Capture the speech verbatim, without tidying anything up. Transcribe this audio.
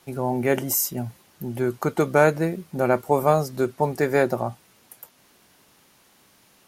Migrant galicien de Cotobade dans la province de Pontevedra.